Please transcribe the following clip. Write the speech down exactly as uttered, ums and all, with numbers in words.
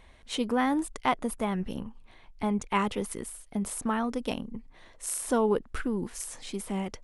She glanced at the stamping and addresses and smiled again. "So it proves," she said,